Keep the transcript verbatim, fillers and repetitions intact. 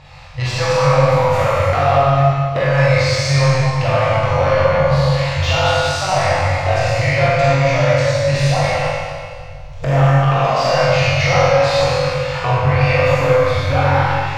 It's still my own fault for the uh, and he's still dying coils. Just saying that if you don't do drugs this week, then I'll say you should try next week. I'll bring you a fruit back.